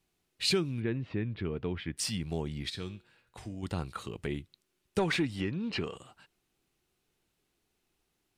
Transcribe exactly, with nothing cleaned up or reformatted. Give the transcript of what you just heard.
圣人贤者都是寂寞一生，枯淡可悲，倒是隐者